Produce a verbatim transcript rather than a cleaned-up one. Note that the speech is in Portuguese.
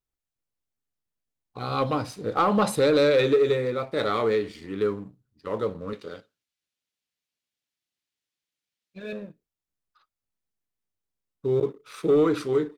Ah, Marce- ah, o Marcelo, é, ele, ele é lateral, é, ele é- joga muito, é. É, foi, foi, foi.